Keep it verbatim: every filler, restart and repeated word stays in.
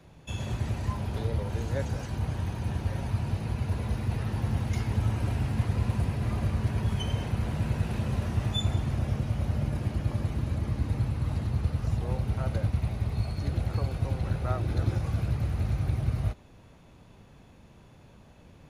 Tiền đồ đi hết rồi. Số khá đẹp chín không không bảy ba.